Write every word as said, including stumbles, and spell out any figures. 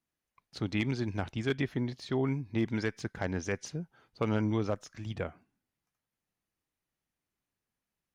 Zudem sind nach dieser Definition Nebensätze keine Sätze, sondern nur Satzglieder.